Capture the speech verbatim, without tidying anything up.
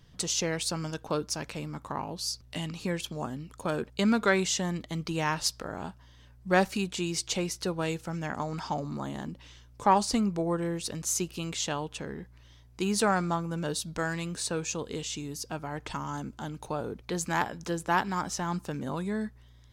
to share some of the quotes I came across. And here's one quote: "Immigration and diaspora, refugees chased away from their own homeland, crossing borders and seeking shelter. These are among the most burning social issues of our time," unquote. Does that, does that not sound familiar?